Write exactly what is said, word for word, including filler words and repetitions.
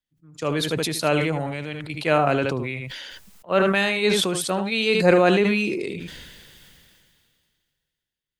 चौबीस पच्चीस साल के होंगे तो इनकी क्या हालत होगी। और मैं ये सोचता हूँ कि ये घर वाले भी